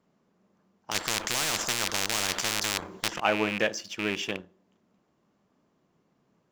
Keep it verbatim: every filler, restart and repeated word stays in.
I could apply or think about what I can do if I were in that situation.